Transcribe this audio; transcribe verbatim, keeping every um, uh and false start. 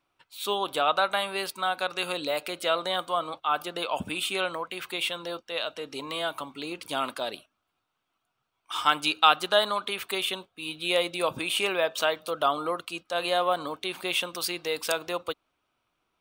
सो ज़्यादा time waste ना करते हुए लैके चलते हैं तुहानूं अज दे ऑफिशियल नोटिफिकेशन दे उत्ते अते दिन्ने आ कंप्लीट जानकारी। हाँ जी, अज दा notification P G I the official website तो डाउनलोड किया गया वा। नोटिफिकेशन तुसीं देख सकते हो